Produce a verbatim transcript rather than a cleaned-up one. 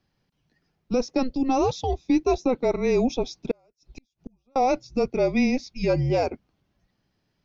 Les cantonades són fetes de carreus estrets disposats de través i al llarg.